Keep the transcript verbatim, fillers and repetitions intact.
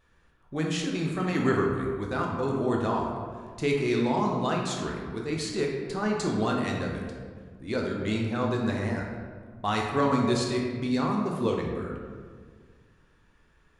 When shooting from a river ring without boat or dog, take a long light string with a stick tied to one end of it, the other being held in the hand, by throwing the stick beyond the floating bird.